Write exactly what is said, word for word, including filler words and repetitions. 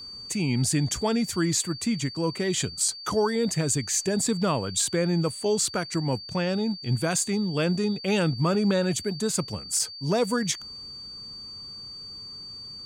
Teams in twenty-three strategic locations. Corient has extensive knowledge spanning the full spectrum of planning, investing, lending, and money management disciplines. Leverage